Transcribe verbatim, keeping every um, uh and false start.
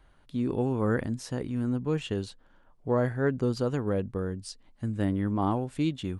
you over and set you in the bushes, where I heard those other red birds, and then your ma will feed you."